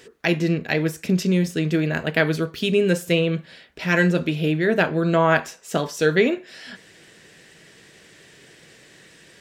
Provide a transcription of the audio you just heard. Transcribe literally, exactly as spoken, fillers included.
I didn't, I was continuously doing that. Like I was repeating the same patterns of behavior that were not self-serving.